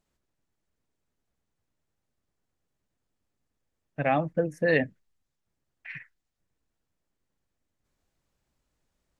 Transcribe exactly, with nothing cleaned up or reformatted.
रामफल से?